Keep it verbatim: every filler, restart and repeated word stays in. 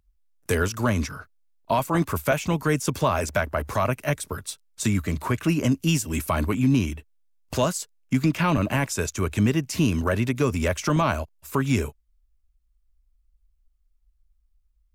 There's Grainger, offering professional-grade supplies backed by product experts so you can quickly and easily find what you need. Plus, you can count on access to a committed team ready to go the extra mile for you.